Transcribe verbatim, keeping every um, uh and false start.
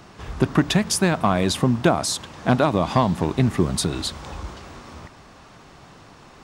that protects their eyes from dust and other harmful influences.